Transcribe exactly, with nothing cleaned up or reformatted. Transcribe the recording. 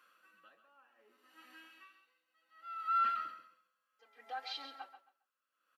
Bye-bye. The production of